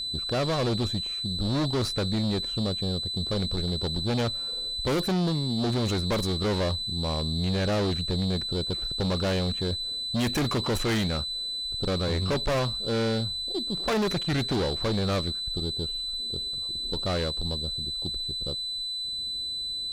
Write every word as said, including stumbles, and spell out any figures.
już kawa, ale dosyć długo, stabilnie trzyma cię na takim fajnym poziomie pobudzenia. Poza tym mówią, że jest bardzo zdrowa, ma minerały, witaminy, które też wspomagają cię, nie tylko kofeina, która daje mhm. kopa. No i to fajny taki rytuał, fajny nawyk, który też, też trochę uspokaja, pomaga sobie skupić się w pracy.